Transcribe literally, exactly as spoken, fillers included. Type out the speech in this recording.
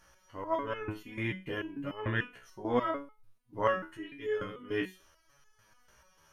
Haben Sie denn damit vor, wollte er wissen.